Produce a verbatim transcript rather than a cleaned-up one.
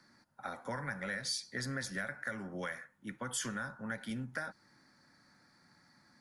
El corn anglès és més llarg que l'oboè i pot sonar una quinta.